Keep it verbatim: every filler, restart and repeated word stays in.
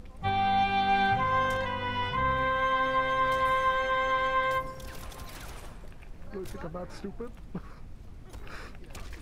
Do you think I'm that stupid?